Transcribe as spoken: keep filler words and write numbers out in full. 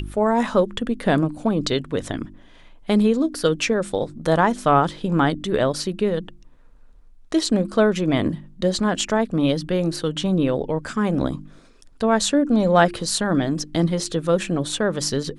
for I hope to become acquainted with him, and he looked so cheerful that I thought he might do Elsie good. This new clergyman does not strike me as being so genial or kindly, though I certainly like his sermons and his devotional services